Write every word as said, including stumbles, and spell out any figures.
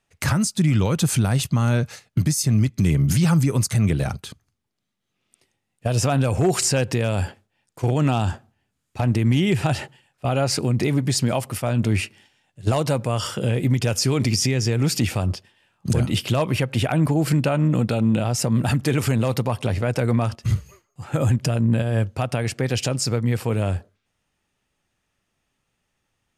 Kannst du die Leute vielleicht mal ein bisschen mitnehmen? Wie haben wir uns kennengelernt? Ja, das war in der Hochzeit der Corona-Pandemie, war, war das. Und irgendwie bist du mir aufgefallen durch Lauterbach-Imitation, die ich sehr, sehr lustig fand. Und ja. ich glaube, ich habe dich angerufen dann und dann hast du am, am Telefon in Lauterbach gleich weitergemacht. Und dann äh, ein paar Tage später standst du bei mir vor der